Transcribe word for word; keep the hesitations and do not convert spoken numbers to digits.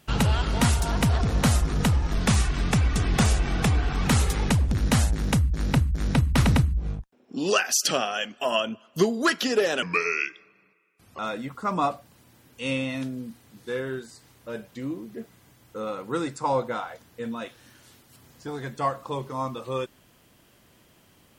Last time on The Wicked Anime. Uh, you come up, and there's a dude, a really tall guy, in like, see like a dark cloak on the hood.